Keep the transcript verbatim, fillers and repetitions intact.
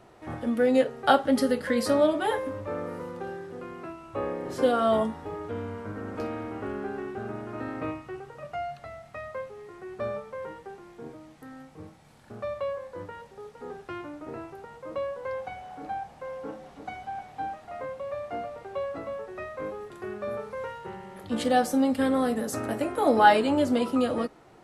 and bring it up into the crease a little bit. So you should have something kind of like this. I think the lighting is making it look